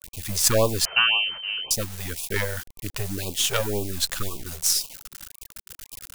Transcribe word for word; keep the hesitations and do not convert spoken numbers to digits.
If he saw the signs of the affair, it did not show in his countenance.